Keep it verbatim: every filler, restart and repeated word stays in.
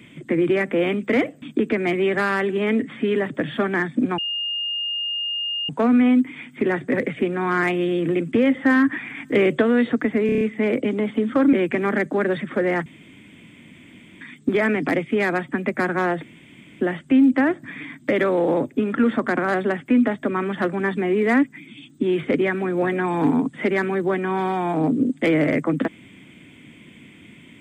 pediría que entre y que me diga alguien si las personas no comen, si, las, si no hay limpieza, eh, todo eso que se dice en ese informe, eh, que no recuerdo si fue de... Ya me parecía bastante cargadas las tintas, pero incluso cargadas las tintas tomamos algunas medidas y sería muy bueno, sería muy bueno eh, contra